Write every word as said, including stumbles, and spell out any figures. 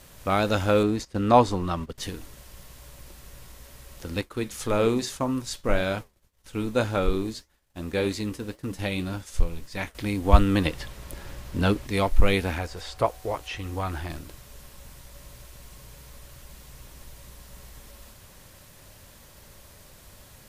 via the hose to nozzle number two. The liquid flows from the sprayer through the hose and goes into the container for exactly one minute. Note the operator has a stopwatch in one hand.